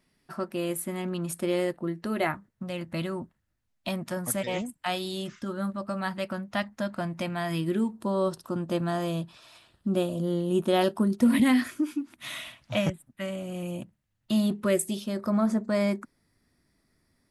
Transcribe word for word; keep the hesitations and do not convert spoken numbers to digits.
trabajo que es en el Ministerio de Cultura del Perú. Ok. Entonces ahí tuve un poco más de contacto con tema de grupos, con tema de, de literal cultura. Este, y pues dije, ¿cómo se puede